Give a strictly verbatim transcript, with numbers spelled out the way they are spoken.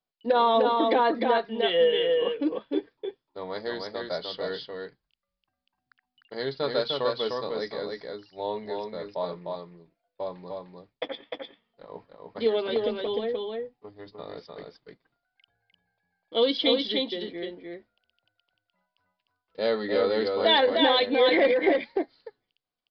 No, no, God, God, no. No, no my hair's no, my not hair's that not short. short. My hair's not, my hair's that, not short, that short, but it's not like, like as long, long as that bottom, bottom, bottom, bottom lip. No, no. You want like a controller? controller? My hair's not, it's not that big. Always change, change it, Ginger. Ginger. There we go, there there's my That's not your hair.